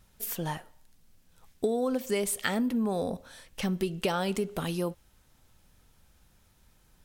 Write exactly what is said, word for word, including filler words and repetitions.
flow. All of this and more can be guided by your